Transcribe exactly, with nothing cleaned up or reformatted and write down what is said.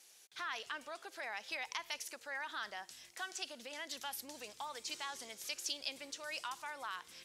Hi, I'm Brooke Caprera here at F X Caprera Honda. Come take advantage of us moving all the two thousand sixteen inventory off our lot.